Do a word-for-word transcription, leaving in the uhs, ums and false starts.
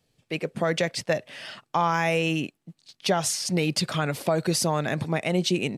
bigger project that I just need to kind of focus on and put my energy in,